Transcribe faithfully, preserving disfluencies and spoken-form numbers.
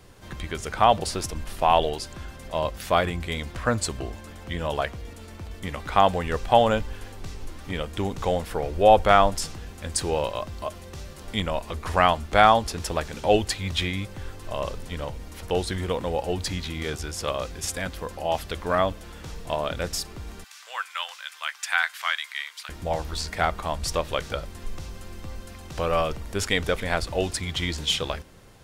because the combo system follows a fighting game principle. You know, like, you know, comboing your opponent, you know, doing going for a wall bounce into a, a, a you know, a ground bounce into like an O T G. Uh, you know, for those of you who don't know what O T G is, it's, uh, it stands for off the ground, uh, and that's more known in like tag fighting games like Marvel versus. Capcom, stuff like that. But uh, this game definitely has O T Gs and shit like